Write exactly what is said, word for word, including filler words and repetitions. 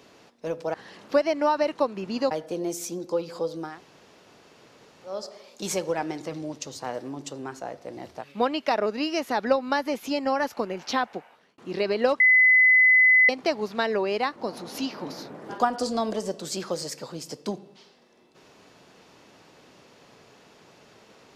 Pero por ahí, puede no haber convivido. Ahí tienes cinco hijos más. Dos, y seguramente muchos, muchos más ha de tener también. Mónica Rodríguez habló más de cien horas con el Chapo y reveló que Guzmán lo era con sus hijos. ¿Cuántos nombres de tus hijos escogiste tú?